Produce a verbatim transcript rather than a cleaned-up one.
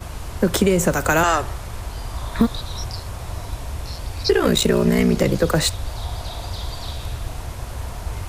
の綺麗さだから、もちろん後ろをね見たりとかして